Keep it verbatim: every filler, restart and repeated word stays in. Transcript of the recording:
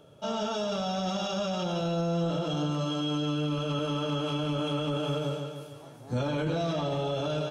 खड़ा